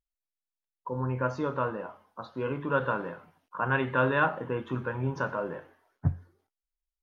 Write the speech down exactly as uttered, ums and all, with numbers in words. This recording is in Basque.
Komunikazio taldea, azpiegitura taldea, janari taldea eta itzulpengintza taldea.